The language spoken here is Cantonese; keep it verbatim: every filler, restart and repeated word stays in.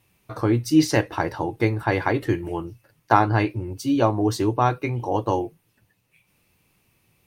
佢知石排頭徑係喺屯門，但係唔知有無小巴經嗰度